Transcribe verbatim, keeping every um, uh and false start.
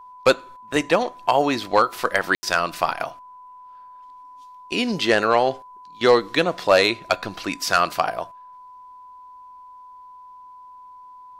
but they don't always work for every sound file. In general, you're going to play a complete sound file.